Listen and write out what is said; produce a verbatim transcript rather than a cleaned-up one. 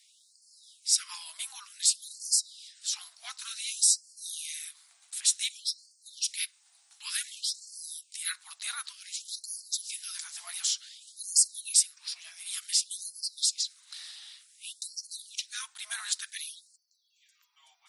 sábado, domingo, lunes y martes. Son cuatro días eh, festivos en los que podemos tirar por tierra todo lo que estamos haciendo desde hace varias semanas, incluso ya diría meses y meses. Y tenemos mucho cuidado primero en este periodo.